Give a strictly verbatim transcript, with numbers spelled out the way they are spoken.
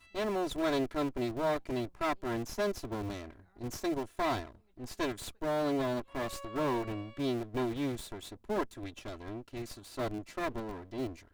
Animals went in company walk in a proper and sensible manner, in single file, instead of sprawling all across the road and being of no use or support to each other in case of sudden trouble or danger.